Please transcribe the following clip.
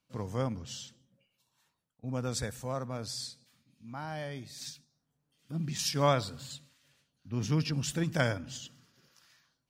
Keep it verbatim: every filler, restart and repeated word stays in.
aprovamos uma das reformas mais ambiciosas dos últimos trinta anos.